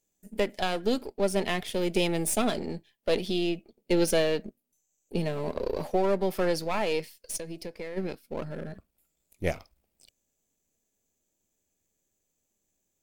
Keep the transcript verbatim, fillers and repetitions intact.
that uh, Luke wasn't actually Daemon's son, but he it was a you know horrible for his wife, so he took care of it for her. Yeah.